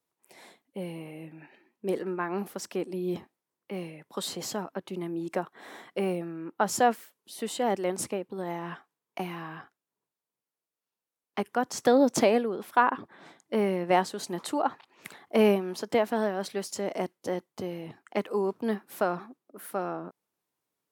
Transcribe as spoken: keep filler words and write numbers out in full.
øh, mellem mange forskellige øh, processer og dynamikker. Øh, og så f- synes jeg, at landskabet er, er, er et godt sted at tale ud fra øh, versus natur. Øh, så derfor havde jeg også lyst til at, at, øh, at åbne for, for